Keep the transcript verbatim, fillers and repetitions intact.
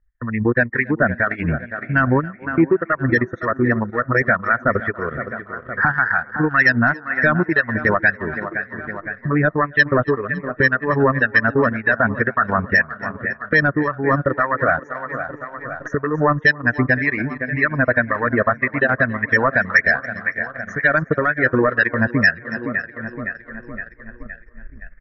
menimbulkan keributan kali ini. Namun, itu tetap menjadi sesuatu yang membuat mereka merasa bersyukur. Hahaha, lumayan Nas, kamu tidak mengecewakanku. Melihat Wang Chen telah turun, Penatua Huang dan Penatua Ni datang ke depan Wang Chen. Penatua Huang tertawa keras. Sebelum Wang Chen mengasingkan diri, dia mengatakan bahwa dia pasti tidak akan mengecewakan mereka. Sekarang setelah dia keluar dari pengasingan,